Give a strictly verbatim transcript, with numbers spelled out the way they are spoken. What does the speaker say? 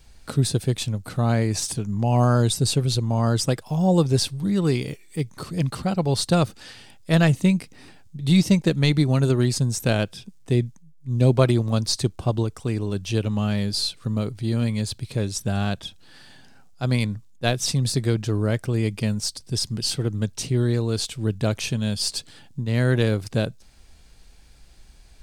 crucifixion of Christ, and Mars, the surface of Mars, like all of this really inc- incredible stuff. And I think, do you think that maybe one of the reasons that they nobody wants to publicly legitimize remote viewing is because that, I mean, that seems to go directly against this sort of materialist, reductionist narrative that